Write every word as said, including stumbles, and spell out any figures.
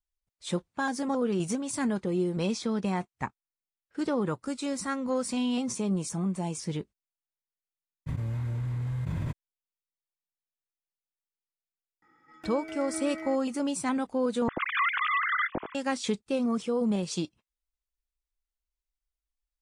ショッパーズモール泉佐野という名称であった。府道ろくじゅうさんごう線沿線に存在する。東京セイコー泉佐野工場が出店を表明し、